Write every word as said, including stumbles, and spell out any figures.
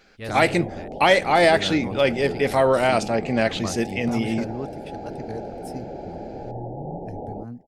Yes, I can, I, I actually, like, if, if I were asked, I can actually sit in the